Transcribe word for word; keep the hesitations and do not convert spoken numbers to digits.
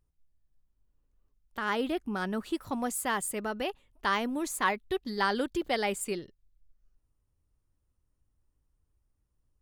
তাইৰ এক মানসিক সমস্যা আছে বাবে তাই মোৰ ছাৰ্টটোত লালটি পেলাইছিল।